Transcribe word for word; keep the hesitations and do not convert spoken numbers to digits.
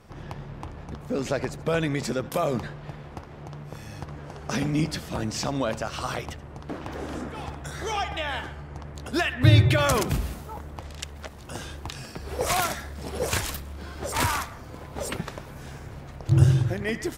It feels like it's burning me to the bone. I need to find somewhere to hide. Right now! Let me go! I need to